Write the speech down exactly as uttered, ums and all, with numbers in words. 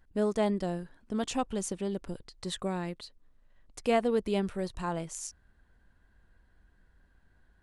Mildendo, the metropolis of Lilliput, described, together with the Emperor's palace.